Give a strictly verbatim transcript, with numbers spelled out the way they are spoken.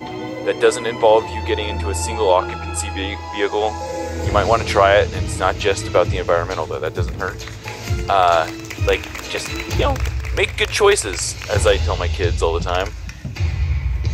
that doesn't involve you getting into a single occupancy vehicle, you might want to try it. And it's not just about the environmental, though. That doesn't hurt. Uh, like, just, you know, make good choices, as I tell my kids all the time.